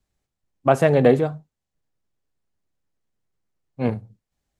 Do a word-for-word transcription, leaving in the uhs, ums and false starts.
Bà xem cái đấy chưa? Ừ.